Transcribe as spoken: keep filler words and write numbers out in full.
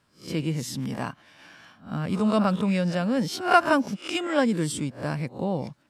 제기했습니다. 아, 이동관 방통위원장은 심각한 국기문란이 될 수 있다 했고